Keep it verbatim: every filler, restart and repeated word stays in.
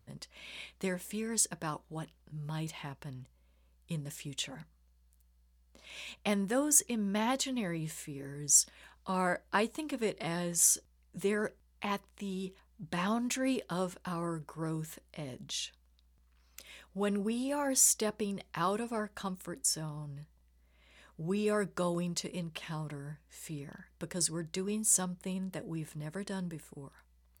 They're fears about what might happen in the future. And those imaginary fears are, I think of it as they're at the boundary of our growth edge. When we are stepping out of our comfort zone, we are going to encounter fear because we're doing something that we've never done before.